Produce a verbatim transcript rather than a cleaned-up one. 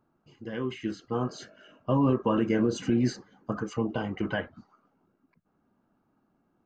Dioecious plants, however, polygamous trees, occur from time to time.